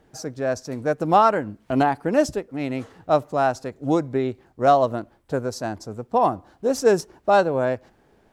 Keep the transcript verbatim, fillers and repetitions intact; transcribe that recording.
suggesting that the modern anachronistic meaning of plastic would be relevant to the sense of the poem. This is, by the way,